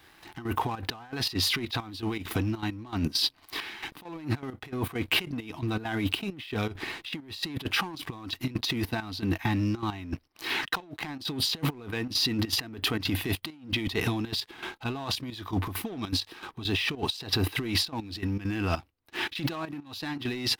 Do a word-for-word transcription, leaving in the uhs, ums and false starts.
and required dialysis three times a week for nine months. Following her appeal for a kidney on The Larry King Show, she received a transplant in two thousand nine. Cole cancelled several events in December twenty fifteen due to illness. Her last musical performance was a short set of three songs in Manila. She died in Los Angeles